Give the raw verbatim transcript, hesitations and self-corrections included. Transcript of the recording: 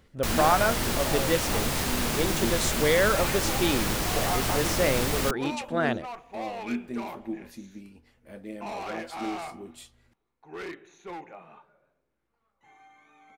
The product of the distance into the square of the speed is the same for each planet. Great thing for Google T V, and then I watch this, which grape soda.